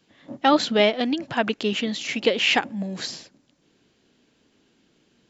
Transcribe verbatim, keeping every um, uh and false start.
Elsewhere earnings publications triggered sharp moves